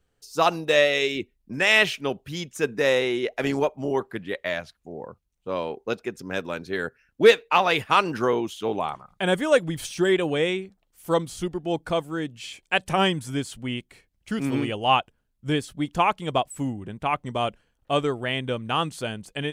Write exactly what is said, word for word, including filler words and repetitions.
Sunday, National Pizza Day. I mean, what more could you ask for? So let's get some headlines here with Alejandro Solana. And I feel like we've strayed away from Super Bowl coverage at times this week, truthfully mm-hmm. a lot this week, talking about food and talking about other random nonsense. And